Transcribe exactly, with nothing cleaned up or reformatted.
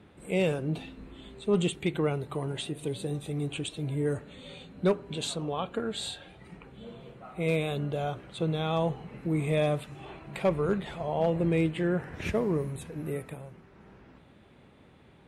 And so we'll just peek around the corner, see if there's anything interesting here. Nope, just some lockers. And uh, so now we have covered all the major showrooms in Neocon.